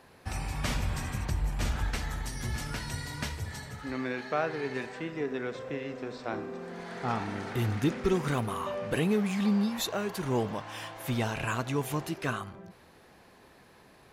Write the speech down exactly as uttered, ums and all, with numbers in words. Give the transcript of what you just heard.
In nome del Padre, del Figlio e dello Spirito Santo. Amen. In dit programma brengen we jullie nieuws uit Rome via Radio Vaticaan.